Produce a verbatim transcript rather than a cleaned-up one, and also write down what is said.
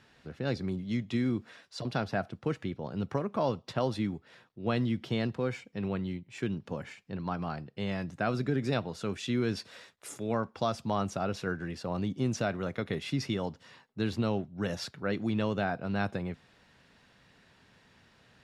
their feelings. I mean, you do sometimes have to push people, and the protocol tells you when you can push and when you shouldn't push, in my mind. And that was a good example. So she was four plus months out of surgery. So on the inside, we're like, okay, she's healed. There's no risk, right? We know that on that thing. If